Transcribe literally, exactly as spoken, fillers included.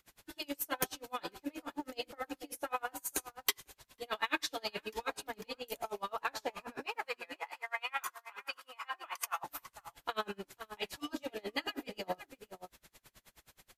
barbecue sauce you want. You can make homemade barbecue sauce. You know, actually, if you watch my video, oh, well, actually, I haven't made a video yet. Here I am. I'm thinking ahead of myself. Um, uh, I told you in another video, another video